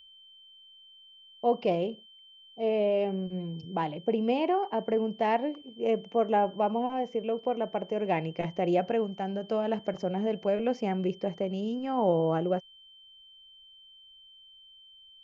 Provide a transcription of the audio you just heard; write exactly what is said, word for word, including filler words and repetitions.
Ok. Em, vale, primero a preguntar eh, por la, vamos a decirlo por la parte orgánica, estaría preguntando a todas las personas del pueblo si han visto a este niño o algo